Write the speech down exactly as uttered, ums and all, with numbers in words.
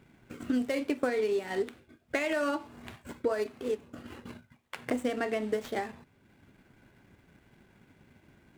thirty-four real. Pero, worth it. Kasi maganda siya.